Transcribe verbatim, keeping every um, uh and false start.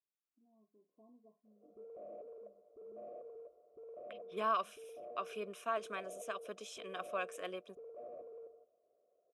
Genau, so kleine Sachen, die können auch schon was bringen. Ja, Ähm auf auf jeden Fall. Ich meine, das ist ja auch für dich 'n Erfolgserlebnis